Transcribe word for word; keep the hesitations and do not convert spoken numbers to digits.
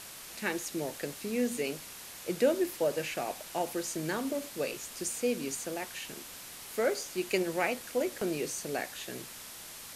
times more confusing, Adobe Photoshop offers a number of ways to save your selection. First, you can right-click on your selection